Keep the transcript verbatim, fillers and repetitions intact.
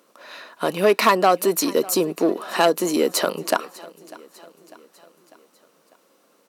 呃，你会看到自己的进步，还有自己的成长。